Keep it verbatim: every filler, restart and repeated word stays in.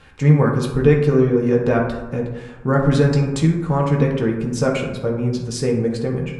DreamWork is particularly adept at representing two contradictory conceptions by means of the same mixed image.